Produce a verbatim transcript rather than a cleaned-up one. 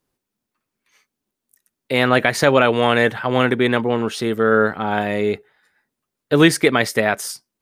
And like I said, what I wanted, I wanted to be a number one receiver. I at least get my stats